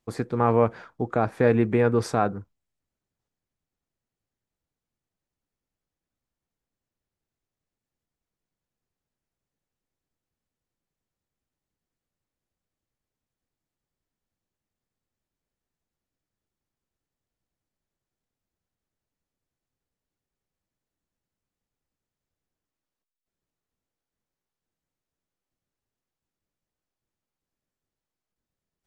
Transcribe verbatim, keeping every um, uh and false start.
Você tomava o café ali bem adoçado?